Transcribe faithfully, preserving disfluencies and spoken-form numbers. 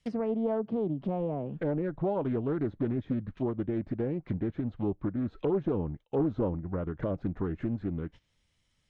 Radio K D K A. An air quality alert has been issued for the day today. Conditions will produce ozone, ozone rather concentrations in the